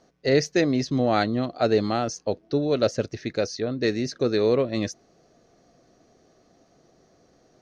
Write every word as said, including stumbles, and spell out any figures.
Este mismo año, además, obtuvo la certificación de disco de oro en Estados Unidos.